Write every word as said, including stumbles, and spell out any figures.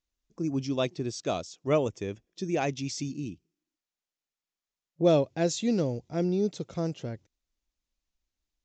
would you like to discuss relative to the I G C E? Well, as you know, I'm new to contract